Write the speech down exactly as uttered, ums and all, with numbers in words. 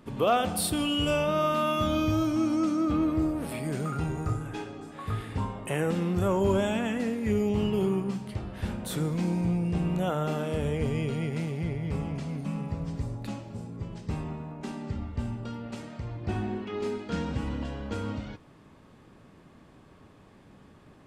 but to love you and the way you look tonight.